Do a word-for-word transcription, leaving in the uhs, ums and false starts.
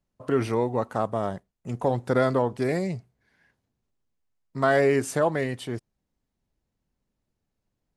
próprio jogo acaba encontrando alguém, mas realmente